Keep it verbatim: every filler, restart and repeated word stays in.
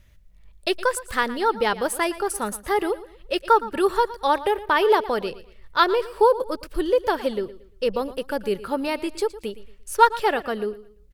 ଏକ ସ୍ଥାନୀୟ ବ୍ୟାବସାୟିକ ସଂସ୍ଥାରୁ ଏକ ବୃହତ୍ ଅର୍ଡର ପାଇଲା ପରେ, ଆମେ ଖୁବ୍ ଉତ୍‌ଫୁଲ୍ଲିତ ହେଲୁ ଏବଂ ଏକ ଦୀର୍ଘମିଆଦୀ ଚୁକ୍ତି ସ୍ୱାକ୍ଷର କଲୁ।